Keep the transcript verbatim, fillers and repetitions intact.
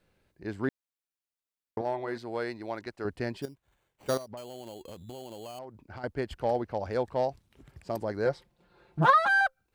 is reaching a long ways away and you want to get their attention. Start out by blowing a, uh, blowing a loud, high-pitched call we call a hail call. Sounds like this.